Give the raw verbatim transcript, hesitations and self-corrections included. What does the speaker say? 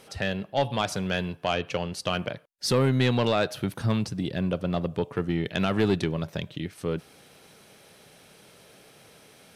ten of Mice and Men by John Steinbeck. So, Mere Mortalites, we've come to the end of another book review, and I really do want to thank you for